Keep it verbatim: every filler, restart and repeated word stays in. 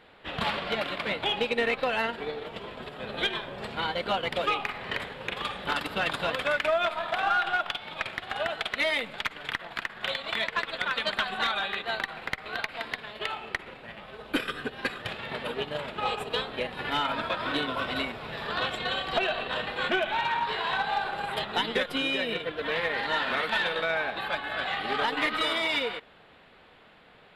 Dia jepit. Ni kena rekod ah. Ha, rekod, rekod ni. Ha, this one, this one. Ni. Ini kan kita tak salah ni. Ada winner. Ha, ni ni. தங்கச்சி தங்கச்சி